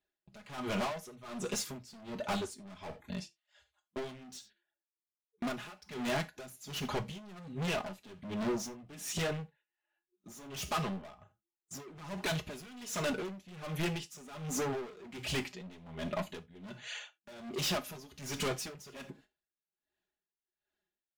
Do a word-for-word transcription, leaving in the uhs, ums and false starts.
Und da kamen wir raus und waren so, es funktioniert alles überhaupt nicht. Und man hat gemerkt, dass zwischen Corbinian und mir auf der Bühne so ein bisschen so eine Spannung war. So überhaupt gar nicht persönlich, sondern irgendwie haben wir nicht zusammen so geklickt in dem Moment auf der Bühne. Ähm, ich habe versucht, die Situation zu retten.